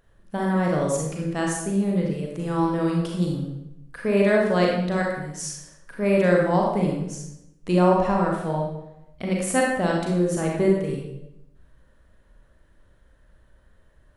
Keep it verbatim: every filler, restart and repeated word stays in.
thine idols and confess the unity of the all-knowing King, creator of light and darkness, creator of all things, the all-powerful, and accept thou do as I bid thee.